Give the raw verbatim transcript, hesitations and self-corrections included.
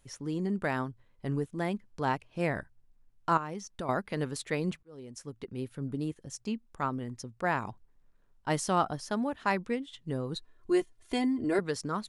face lean and brown and with lank black hair. Eyes, dark and of a strange brilliance, looked at me from beneath a steep prominence of brow. I saw a somewhat high-bridged nose with thin, nervous nostrils,